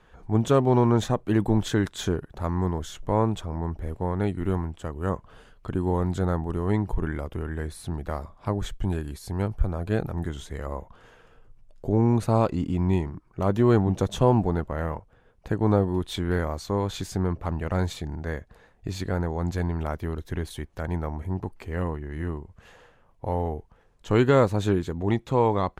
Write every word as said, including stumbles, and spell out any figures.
문자 번호는 샵 일공칠칠, 단문 오십 원, 장문 백 원의 유료 문자고요. 그리고 언제나 무료인 고릴라도 열려 있습니다. 하고 싶은 얘기 있으면 편하게 남겨주세요. 공사이이 님, 라디오에 문자 처음 보내봐요. 퇴근하고 집에 와서 씻으면 밤 열한 시인데 이 시간에 원재님 라디오를 들을 수 있다니 너무 행복해요. 유유. 어, 저희가 사실 이제 모니터가